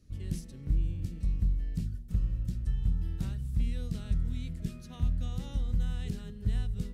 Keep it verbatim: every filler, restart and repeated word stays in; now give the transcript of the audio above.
kiss to me. I feel like we could talk all night. I never